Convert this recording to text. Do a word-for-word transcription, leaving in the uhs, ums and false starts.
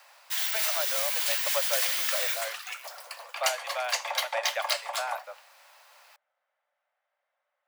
Ba yung ano, kinwento ko sa'yo yung sa L R T? Pa, di ba, hindi naman tayo nagkakalita.